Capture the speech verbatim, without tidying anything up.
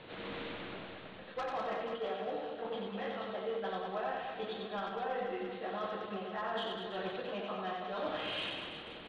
Soit contacter Pierrot pour qu'il nous mette sur sa liste d'envoi et qu'il nous envoie différents petits messages où vous aurez toute l'information.